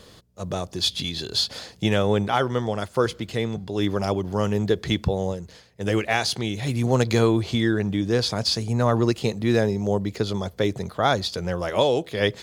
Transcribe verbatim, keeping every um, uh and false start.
about this Jesus, you know. And I remember when I first became a believer and I would run into people and, and they would ask me, hey, do you want to go here and do this? And I'd say, you know, I really can't do that anymore because of my faith in Christ. And they were like, oh, okay.